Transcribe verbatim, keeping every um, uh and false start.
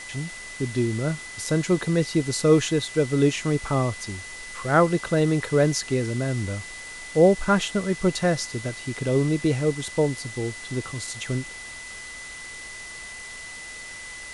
the Duma, the Central Committee of the Socialist Revolutionary Party, proudly claiming Kerensky as a member, all passionately protested that he could only be held responsible to the constituent